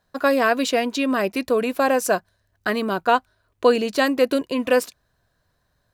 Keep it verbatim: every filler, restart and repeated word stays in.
म्हाका ह्या विशयांची म्हायती थोडी फार आसा आनी म्हाका पयलींच्यान तेतूंत इंट्रस्ट